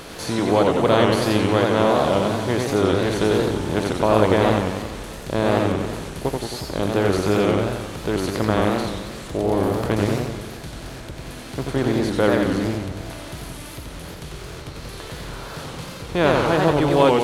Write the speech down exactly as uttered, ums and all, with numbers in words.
see what what I'm seeing right now. Uh, here's the here's the here's the file again, and whoops, and there's the there's the command for printing. It really is very easy. Yeah, I hope you watched.